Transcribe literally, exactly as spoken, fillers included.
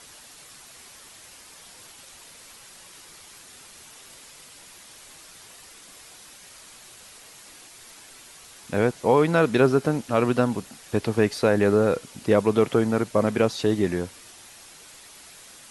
Evet, o oyunlar biraz zaten harbiden bu Path of Exile ya da Diablo dört oyunları bana biraz şey geliyor.